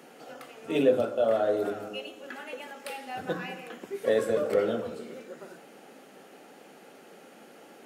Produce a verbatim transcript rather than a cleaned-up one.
Sí, le faltaba aire. Que ni pulmones ya no pueden dar más aire. Ese es el problema.